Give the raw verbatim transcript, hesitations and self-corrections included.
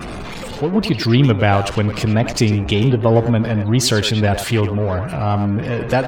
What would you dream about when connecting game development and research in that field more? Um, that